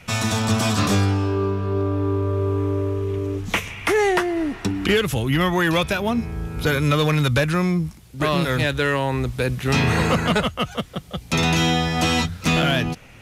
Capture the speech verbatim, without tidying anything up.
Beautiful. You remember where you wrote that one? Is that another one in the bedroom? Oh, or? Yeah, they're all in the bedroom. All right.